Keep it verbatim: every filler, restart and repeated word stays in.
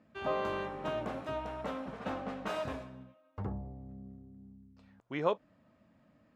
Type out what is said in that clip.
We hope